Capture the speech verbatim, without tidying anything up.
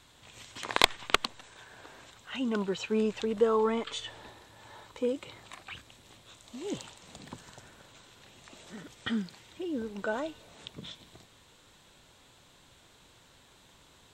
Hi, number three, three bell ranch pig. Hey. Hey, little guy.